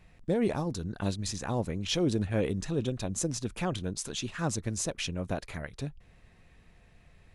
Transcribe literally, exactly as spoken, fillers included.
Mary Alden, as Missus Alving, shows in her intelligent and sensitive countenance that she has a conception of that character.